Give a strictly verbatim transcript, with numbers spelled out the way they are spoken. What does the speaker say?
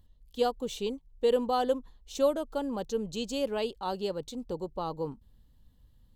Kyokushin பெரும்பாலும் Shotokan மற்றும் ஜிஜே-ரை ஆகியவற்றின் தொகுப்பாகும்.